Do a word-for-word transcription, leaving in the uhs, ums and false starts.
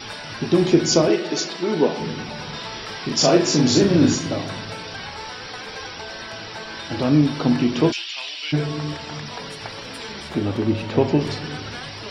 Die dunkle Zeit ist über. Die Zeit zum Sinnen ist da. Und dann kommt die Turteltaube, die natürlich turtelt.